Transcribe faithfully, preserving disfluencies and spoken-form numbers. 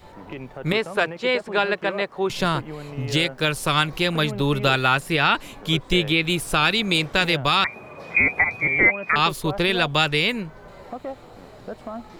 मैं सच्चे इस गल्ल कन्नै खुश आं जे करसानके मजदूर दल आसेआ कीती गेदी सारी मेह्नता दे बाद साफ सुथरे लब्भा दे न।